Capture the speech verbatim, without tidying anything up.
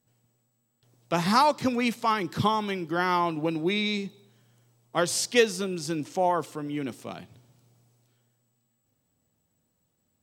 But how can we find common ground when we are schisms and far from unified?